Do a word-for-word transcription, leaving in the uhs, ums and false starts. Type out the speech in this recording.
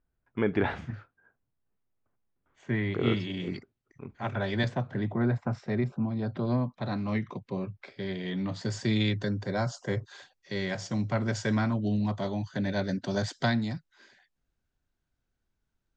Mentira. Sí, Pero es- y a raíz de estas películas, de estas series, somos ya todos paranoicos porque no sé si te enteraste, eh, hace un par de semanas hubo un apagón general en toda España